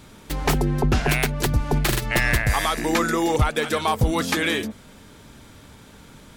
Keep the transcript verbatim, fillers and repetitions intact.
A máa gbowó lówó, adẹjọ́ máa fowó ṣeré.